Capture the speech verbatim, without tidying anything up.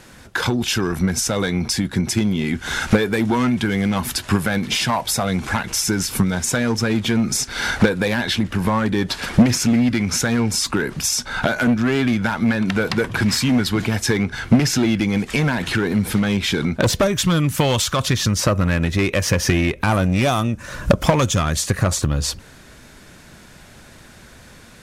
culture of mis-selling to continue. They, they weren't doing enough to prevent sharp selling practices from their sales agents, that they actually provided misleading sales scripts, uh, and really that meant that, that consumers were getting misleading and inaccurate information. A spokesman for Scottish and Southern Energy, S S E, Alan Young, apologised to customers.